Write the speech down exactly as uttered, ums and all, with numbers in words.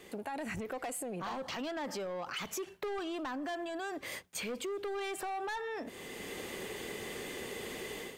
좀 따라다닐 것 같습니다. 아, 당연하죠. 아직도 이 망각류는 제주도에서만